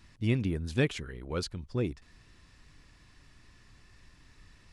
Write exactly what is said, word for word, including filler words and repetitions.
The Indians' victory was complete.